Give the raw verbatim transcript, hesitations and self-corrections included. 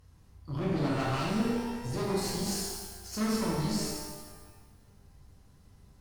Rue de la Baragne, zéro six, cinq cent dix